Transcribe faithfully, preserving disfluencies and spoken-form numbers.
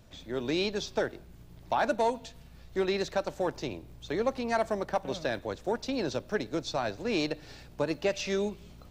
Your lead is thirty. By the boat, your lead is cut to fourteen. So you're looking at it from a couple of standpoints. fourteen is a pretty good-sized lead, but it gets you